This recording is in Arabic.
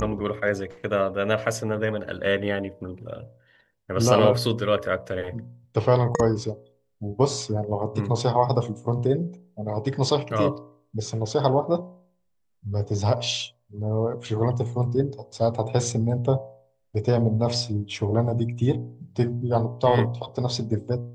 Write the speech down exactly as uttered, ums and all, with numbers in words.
انهم بيقولوا حاجه زي كده. ده انا حاسس ان انا دايما قلقان يعني من ال... بس لا انا لا، مبسوط دلوقتي اكتر يعني. انت فعلا كويس يعني. وبص، يعني لو هديك امم. نصيحة واحدة في الفرونت اند، انا هديك نصايح كتير، اه. بس النصيحة الواحدة: ما تزهقش. لو في شغلانة الفرونت اند ساعات هتحس ان انت بتعمل نفس الشغلانة دي كتير، بت- يعني بتقعد امم. تحط نفس الدفات